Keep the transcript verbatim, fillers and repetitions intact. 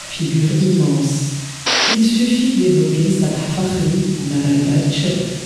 Figure immense. Il suffit d'évoquer Salah Fakhri, Narayache,